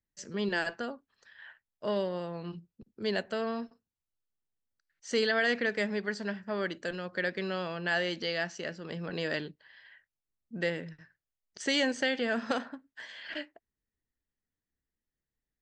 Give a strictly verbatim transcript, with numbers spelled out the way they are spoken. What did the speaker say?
Minato o Minato. Sí, la verdad creo que es mi personaje favorito. No creo que no nadie llega así a su mismo nivel de. Sí, en serio.